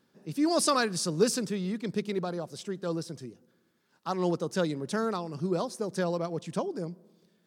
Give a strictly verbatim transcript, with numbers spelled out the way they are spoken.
If you want somebody just to listen to you, you can pick anybody off the street, they'll listen to you. I don't know what they'll tell you in return. I don't know who else they'll tell about what you told them.